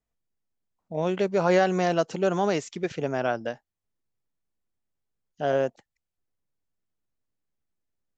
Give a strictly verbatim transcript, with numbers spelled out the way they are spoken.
Öyle bir hayal meyal hatırlıyorum ama eski bir film herhalde. Evet.